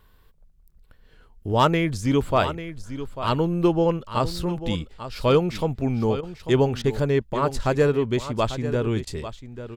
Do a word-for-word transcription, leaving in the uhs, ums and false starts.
আঠারোশো পাঁচ আনন্দবন আশ্রমটি স্বয়ংসম্পূর্ণ এবং সেখানে পাঁচ হাজারেরও বেশি বাসিন্দা রয়েছে।